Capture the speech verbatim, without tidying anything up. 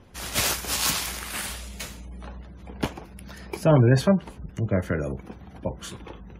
So under this one, we'll go for a little box